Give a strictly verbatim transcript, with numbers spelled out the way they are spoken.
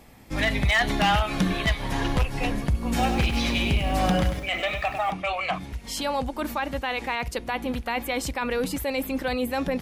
Bună dimineața! Bine, mă bucur că sunt cu voi și uh, ne dăm cafea împreună. Și eu mă bucur foarte tare că ai acceptat invitația și că am reușit să ne sincronizăm pentru